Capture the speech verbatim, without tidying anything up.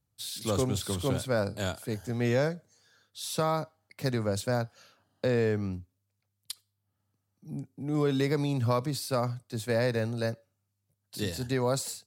skum, skumsværd ja. fik det mere, ikke? Så kan det jo være svært. Øhm, nu ligger min hobby så desværre i et andet land. Så, yeah. så det er jo også...